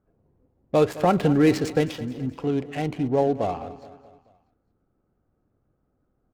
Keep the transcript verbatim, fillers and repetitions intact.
Both front and rear suspension include anti-roll bars.